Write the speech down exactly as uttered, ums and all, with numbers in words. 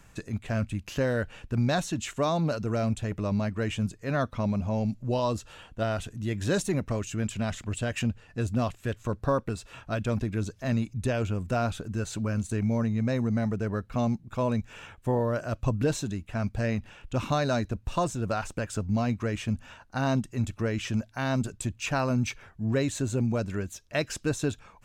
in County Clare. The message from the Roundtable on Migrations in Our Common Home was that the existing approach to international protection is not fit for purpose. I don't think there's any doubt of that this Wednesday morning. You may remember they were com- calling for a publicity campaign to highlight the positive aspects of migration and integration and to challenge racism, whether it's explicit